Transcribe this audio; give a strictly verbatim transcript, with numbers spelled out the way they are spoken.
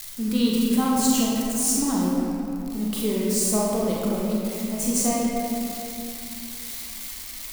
Indeed, he found strength to smile in a curious, sardonic way as he said,